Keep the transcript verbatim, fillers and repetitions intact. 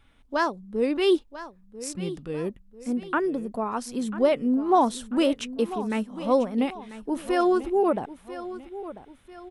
Well, Booby, well, Booby, sneered the bird, well, and under the grass is wet moss, which, if you make a hole in it, will fill with water.